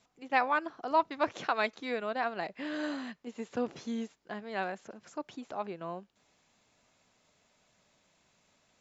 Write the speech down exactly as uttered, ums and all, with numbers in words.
it's like one a lot of people cut my queue you know then I'm like this is so pissed I mean I was so so pissed off you know